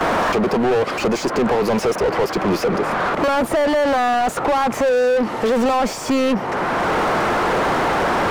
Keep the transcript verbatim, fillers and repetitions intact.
Żeby to było przede wszystkim pochodzące od polskich producentów. Na ceny, na skład żywności.